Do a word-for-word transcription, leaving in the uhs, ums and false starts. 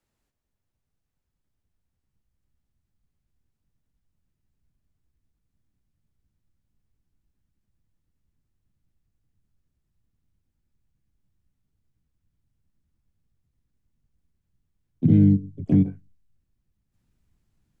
Mm, entiendo.